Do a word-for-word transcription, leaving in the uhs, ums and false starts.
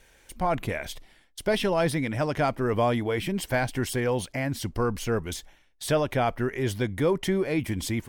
Podcast, specializing in helicopter evaluations, faster sales, and superb service. Celicopter is the go-to agency for